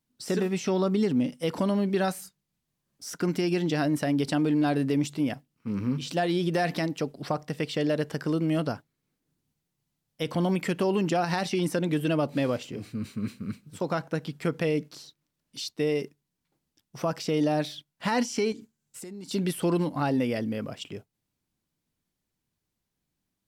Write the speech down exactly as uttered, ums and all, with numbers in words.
sebebi şu olabilir mi? Ekonomi biraz sıkıntıya girince, hani sen geçen bölümlerde demiştin ya. Hı hı. İşler iyi giderken çok ufak tefek şeylere takılınmıyor da. Ekonomi kötü olunca her şey insanın gözüne batmaya başlıyor. Sokaktaki köpek, işte ufak şeyler, her şey senin için bir sorun haline gelmeye başlıyor.